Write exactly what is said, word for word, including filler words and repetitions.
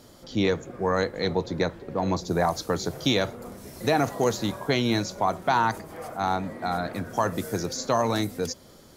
Kiev were able to get almost to the outskirts of Kiev. Then, of course, the Ukrainians fought back, um, uh, in part because of Starlink, this